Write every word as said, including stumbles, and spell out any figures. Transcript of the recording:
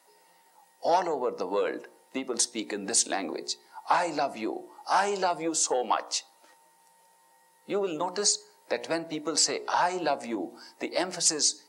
All over the world, people speak in this language. I love you. I love you so much. You will notice that when people say, I love you, the emphasis